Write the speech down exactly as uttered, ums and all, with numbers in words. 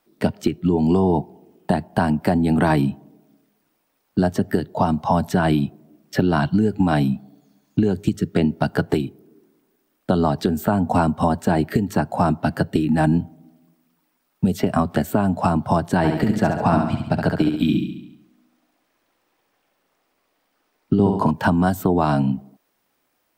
กับจิตลวงโลกแตกต่างกันอย่างไรและจะเกิดความพอใจฉลาดเลือกใหม่เลือกที่จะเป็นปกติตลอดจนสร้างความพอใจขึ้นจากความปกตินั้นไม่ใช่เอาแต่สร้างความพอใจขึ้นจากความผิดปกติอีกโลกของธรรมะสว่าง